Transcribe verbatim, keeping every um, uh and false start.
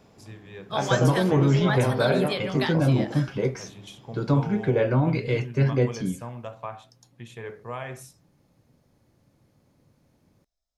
哦，Sa 完全morphologie 完全能理 verbale 解这 est 种感 étonnamment 觉。A complexe, gente d'autant plus que comprou la um langue est livro de uma ergative. coleção da Fisher Price